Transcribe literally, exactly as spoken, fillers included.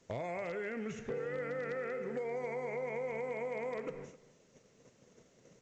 I'm scared, Lord.